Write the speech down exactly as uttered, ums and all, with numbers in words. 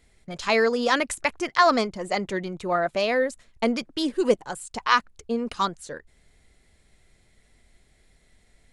An entirely unexpected element has entered into our affairs, and it behoveth us to act in concert.